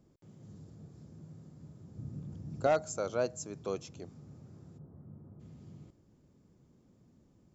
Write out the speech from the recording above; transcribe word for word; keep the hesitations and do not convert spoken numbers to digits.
как сажать цветочки